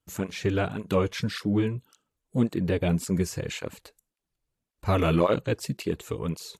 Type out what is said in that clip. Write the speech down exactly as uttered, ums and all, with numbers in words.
fand Schiller an deutschen Schulen und in der ganzen Gesellschaft. Paula Loy rezitiert für uns.